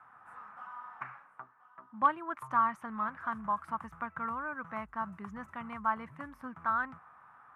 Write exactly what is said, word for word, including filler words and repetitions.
Bollywood star Salman Khan box office पर करोड़ों रुपए का बिजनेस करने वाले फिल्म सुल्तान